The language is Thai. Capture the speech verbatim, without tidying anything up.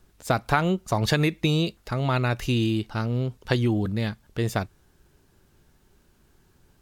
สัตว์ทั้งสองชนิดนี้ทั้งมานาทีทั้งพยูนเนี่ยเป็นสัตว์